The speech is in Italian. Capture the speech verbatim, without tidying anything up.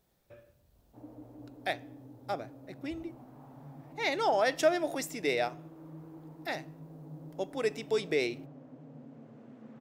Eh, vabbè, e quindi? Eh, no, eh, c'avevo quest'idea. Eh, oppure tipo eBay.